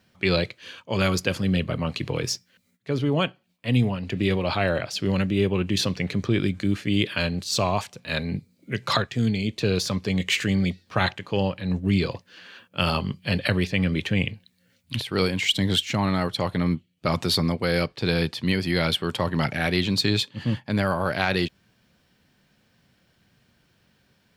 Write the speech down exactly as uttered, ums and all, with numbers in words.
be like, oh, that was definitely made by Monkey Boys. Because we want anyone to be able to hire us. We want to be able to do something completely goofy and soft and cartoony to something extremely practical and real, um, and everything in between. It's really interesting because Sean and I were talking about this on the way up today to meet with you guys. We were talking about ad agencies, mm-hmm. and there are ad agencies